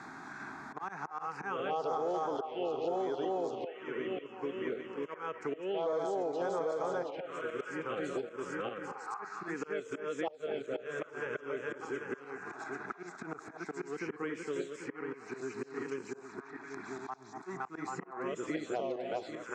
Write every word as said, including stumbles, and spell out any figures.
My heart held come out to all those who cannot find especially those Eastern official I'm deeply sorry.